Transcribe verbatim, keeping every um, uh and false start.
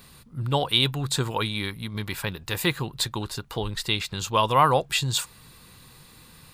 not able to, or you, you maybe find it difficult to go to the polling station as well, there are options